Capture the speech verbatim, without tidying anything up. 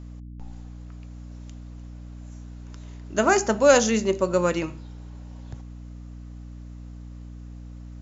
давай с тобой о жизни поговорим.